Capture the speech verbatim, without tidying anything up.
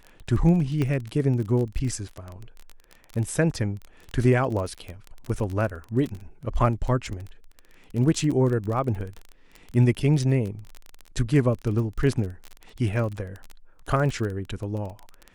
to whom he had given the gold pieces found, and sent him to the outlaws' camp with a letter written upon parchment, in which he ordered Robin Hood, in the king's name, to give up the little prisoner he held there, contrary to the law,